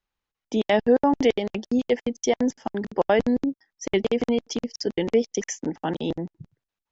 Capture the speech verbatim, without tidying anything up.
Die Erhöhung der Energieeffizienz von Gebäuden zählt definitiv zu den wichtigsten von ihnen.